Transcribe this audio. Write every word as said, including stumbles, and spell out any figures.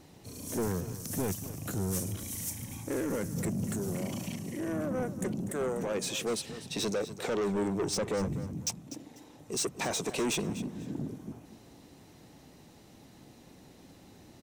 You're a good girl. You're a good girl. You're a good girl. Right, so she was, she said that cuddling movement, it's like a, it's a pacification.